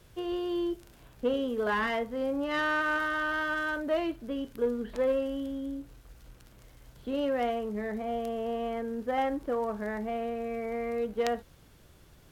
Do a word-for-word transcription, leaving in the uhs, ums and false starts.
He, he lies in yonder's deep blue sea. She wrung her hands and tore her hair just